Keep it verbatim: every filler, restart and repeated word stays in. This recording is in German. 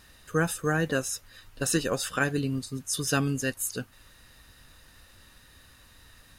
Rough Riders, das sich aus Freiwilligen zusammensetzte.